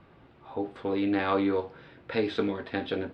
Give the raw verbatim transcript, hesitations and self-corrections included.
hopefully now you'll pay some more attention and